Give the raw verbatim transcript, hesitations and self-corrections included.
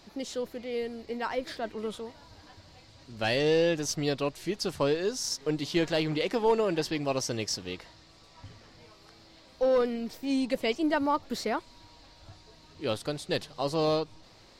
nicht so für den in der Altstadt oder so? Weil das mir dort viel zu voll ist und ich hier gleich um die Ecke wohne und deswegen war das der nächste Weg. Und wie gefällt Ihnen der Markt bisher? Ja, ist ganz nett. Außer